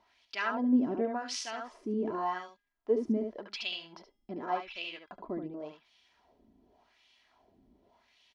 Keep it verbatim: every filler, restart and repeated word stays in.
Down in the uttermost South Sea Isle, this myth obtained, and I paid accordingly.